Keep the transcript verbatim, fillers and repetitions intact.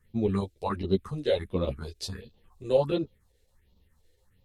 মূলক পর্যবেক্ষণ জারি করা হয়েছে। নর্দার্ন